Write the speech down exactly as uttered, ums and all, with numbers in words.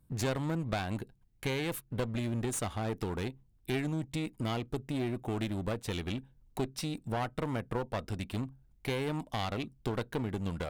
German bank K F ഡബ്ല്യുവിന്റെ സഹായത്തോടെ എഴുന്നൂറ്റി നാൽപ്പത്തിയേഴ് കോടി രൂപ ചെലവിൽ കൊച്ചി വാട്ടർ മെട്രോ പദ്ധതിക്കും കെ എം ആർ എൽ തുടക്കമിടുന്നുണ്ട്.